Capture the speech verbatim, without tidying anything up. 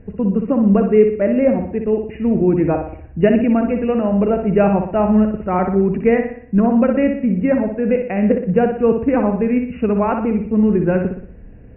तो दसंबर के पहले हफ्ते तो शुरू हो जाएगा, यानी कि मान के चलो नवंबर का तीजा हफ्ता हुण स्टार्ट हो चुका है। नवंबर के तीजे हफ्ते के एंड या चौथे हफ्ते की शुरुआत के तुहानूं रिजल्ट